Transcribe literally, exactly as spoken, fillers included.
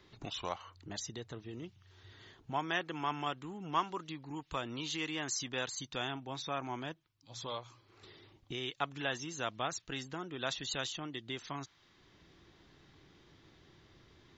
Bonsoir. Merci d'être venu. Mohamed Mamadou, membre du groupe nigérien Cyber Citoyen. Bonsoir Mohamed. Bonsoir. Et Abdelaziz Abbas, président de l'association de défense